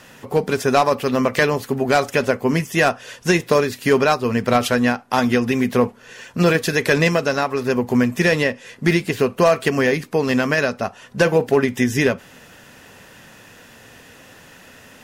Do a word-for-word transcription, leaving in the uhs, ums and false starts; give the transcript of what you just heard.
Ко председавачот на Македонско-бугарската комисија за историски и образовни прашања Ангел Димитров, но рече дека нема да навлезе во коментирање, бидејќи со тоа ќе му ја исполни намерата да го политизира